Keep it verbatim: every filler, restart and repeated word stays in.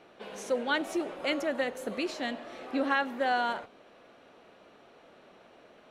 So once you enter the exhibition, you have the